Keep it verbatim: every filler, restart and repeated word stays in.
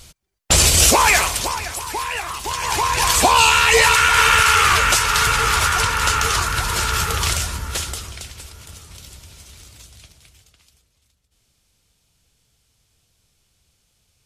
Fire! Fire! Fire! Fire! Fire!